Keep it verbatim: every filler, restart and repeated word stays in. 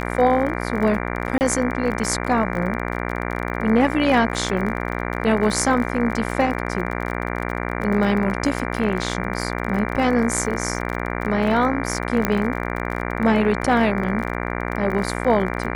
faults were presently discovered, in every action there was something defective in my mortifications, my penances, my almsgiving, my retirement. I was faulty.